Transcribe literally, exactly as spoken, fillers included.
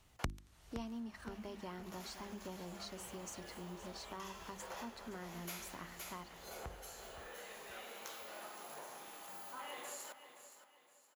یعنی میخوام بگم داشتن گرایش سیاسی تو این کشور از تا تو معلم سخت‌تره.